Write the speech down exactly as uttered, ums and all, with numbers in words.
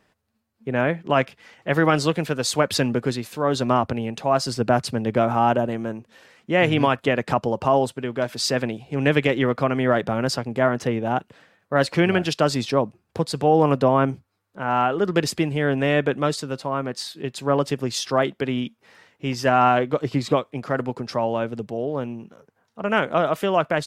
You know, like everyone's looking for the Swepson because he throws them up and he entices the batsman to go hard at him. And yeah, mm-hmm. he might get a couple of poles, but he'll go for seventy. He'll never get your economy rate bonus. I can guarantee you that. Whereas Kuhnemann right. just does his job, puts the ball on a dime, uh, a little bit of spin here and there, but most of the time it's it's relatively straight. But he he's uh, got he's got incredible control over the ball, and I don't know. I, I feel like based